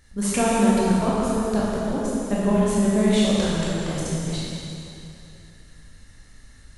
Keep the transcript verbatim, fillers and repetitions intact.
The stride mounted the box, looked up the course, and brought us in a very short time to our destination.